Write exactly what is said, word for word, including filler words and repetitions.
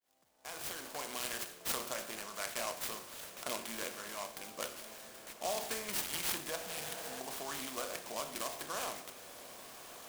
At a certain point, mine are so tight they never back out, so I don't do that very often. But all things you should definitely before you let a quad get off the ground.